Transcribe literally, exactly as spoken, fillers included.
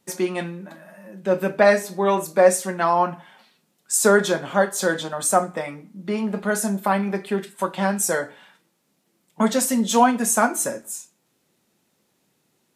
being in the, the best, world's best renowned surgeon, heart surgeon or something, being the person finding the cure for cancer, or just enjoying the sunsets.